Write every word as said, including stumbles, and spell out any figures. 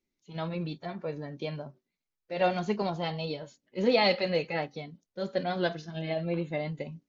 Si no me invitan, pues lo entiendo. Pero no sé cómo sean ellos. Eso ya depende de cada quien. Todos tenemos la personalidad muy diferente.